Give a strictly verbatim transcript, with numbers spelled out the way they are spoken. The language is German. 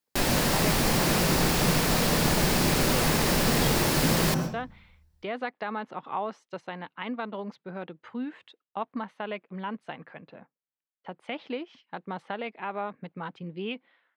Der sagt damals auch aus, dass seine Einwanderungsbehörde prüft, ob Marsalek im Land sein könnte. Tatsächlich hat Marsalek aber mit Martin W.